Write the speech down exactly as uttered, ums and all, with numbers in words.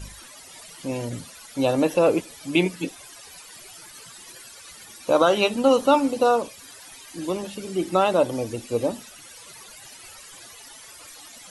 Hmm. Yani mesela üç, bin, ya ben yerinde olsam bir daha bunu bir şekilde ikna ederdim evdekileri.